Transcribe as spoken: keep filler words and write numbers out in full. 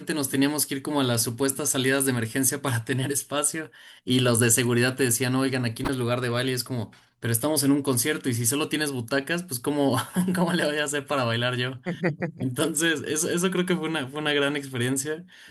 nos teníamos que ir como a las supuestas salidas de emergencia para tener espacio y los de seguridad te decían, oigan, aquí no es lugar de baile, y es como, pero estamos en un concierto y si solo tienes butacas, pues ¿cómo, cómo le voy a hacer para bailar yo? Entonces, eso, eso creo que fue una, fue una gran experiencia.